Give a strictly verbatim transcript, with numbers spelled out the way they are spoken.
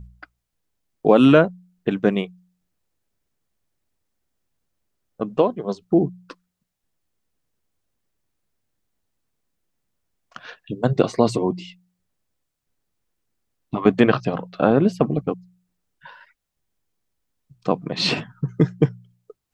ولا البانيه؟ الضاني مظبوط. المندي اصلها سعودي. طب اديني اختيارات، أه لسه بقول لك. طب ماشي.